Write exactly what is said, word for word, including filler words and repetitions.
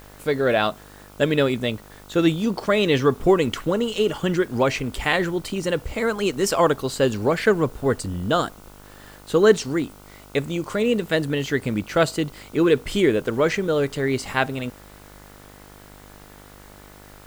figure it out. Let me know what you think. So the Ukraine is reporting twenty-eight hundred Russian casualties, and apparently this article says Russia reports none. So let's read. If the Ukrainian Defense Ministry can be trusted, it would appear that the Russian military is having an